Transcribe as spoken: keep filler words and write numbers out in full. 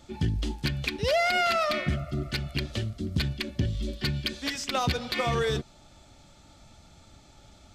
Yeah. Peace, love, and courage.